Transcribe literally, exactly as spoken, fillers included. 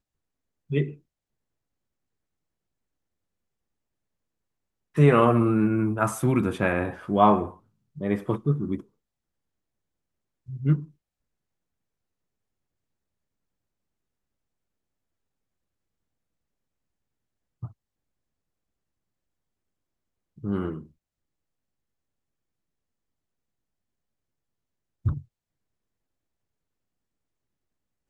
Sì, sì, no, mm, assurdo, cioè, wow, mi hai risposto subito. Mhm. Mm.